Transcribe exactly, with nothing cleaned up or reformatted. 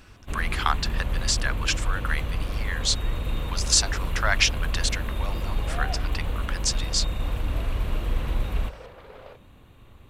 Brig Hunt had been established for a great many years, was the central attraction of a district well known for its hunting propensities.